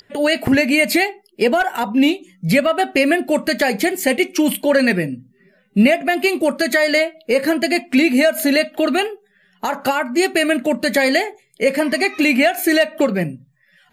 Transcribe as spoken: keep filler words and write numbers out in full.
Way খুলে গিয়েছে। এবার আপনি যেভাবে পেমেন্ট করতে চাইছেন সেটি চুজ করে নেবেন। নেট ব্যাংকিং করতে চাইলে এখান থেকে ক্লিক হেয়ার সিলেক্ট করবেন, আর কার্ড দিয়ে পেমেন্ট করতে চাইলে এখান থেকে ক্লিক হেয়ার সিলেক্ট করবেন।